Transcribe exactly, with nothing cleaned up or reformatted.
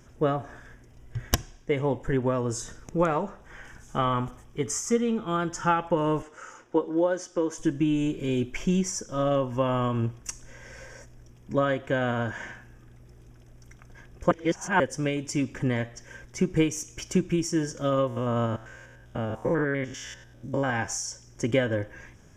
well, they hold pretty well as well. Um, it's sitting on top of what was supposed to be a piece of um, like uh, that's made to connect two piece, two pieces of uh, uh, quarter inch glass together.